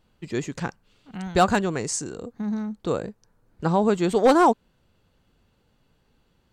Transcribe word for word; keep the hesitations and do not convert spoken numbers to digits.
拒绝去看，嗯、不要看就没事了。嗯哼，对，然后会觉得说，我那我